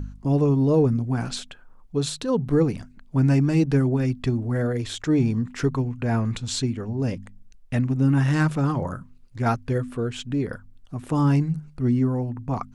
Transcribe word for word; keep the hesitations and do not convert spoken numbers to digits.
although low in the west, was still brilliant when they made their way to where a stream trickled down to Cedar Lake, and within a half hour got their first deer, a fine three-year-old buck.